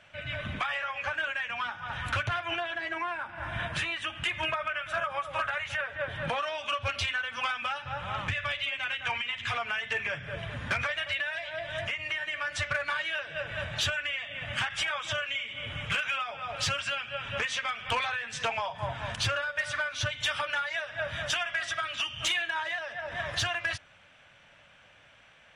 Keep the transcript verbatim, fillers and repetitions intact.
बाहेराव ओंखारनो होनाय नङा, खोथा बुंनो होनाय नङा। जि जुक्ति बुंबाबो नोंसोर अस्त्रधारिसो, बर' उग्रपन्थी होननानै बुङा होमबा? बेबायदि होननानै डमिनेट खालामनानै दोनगोन। ओंखायनो दिनै इण्डियानि मानसिफ्रा नायो सोरनि खाथियाव, सोरनि लोगोआव, सोरजों बेसेबां टलारेन्स दङ, सोरहा बेसेबां सैज्य खालामनो हायो, सोर बेसेबां जुक्ति होनो हायो, सोर